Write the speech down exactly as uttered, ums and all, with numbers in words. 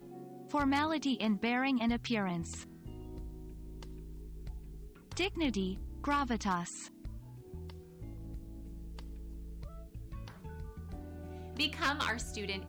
Formality in bearing and appearance. Dignity, gravitas. Become our student